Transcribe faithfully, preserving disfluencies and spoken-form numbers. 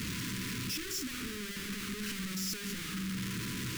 Here's about what we have so far.